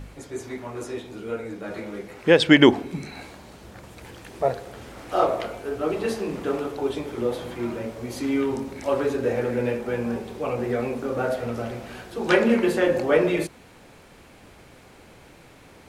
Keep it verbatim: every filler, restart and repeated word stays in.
Specific conversations regarding his batting, like yes, we do. Uh, Ravi, just in terms of coaching philosophy, like we see you always at the head of the net when one of the younger batsmen are batting. So when do you decide? When do you